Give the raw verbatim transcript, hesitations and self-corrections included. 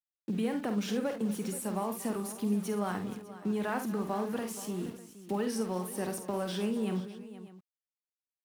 Бентам живо интересовался русскими делами, не раз бывал в России, пользовался расположением